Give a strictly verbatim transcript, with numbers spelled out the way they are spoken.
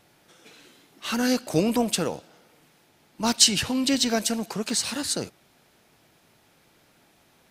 하나의 공동체로 마치 형제지간처럼 그렇게 살았어요.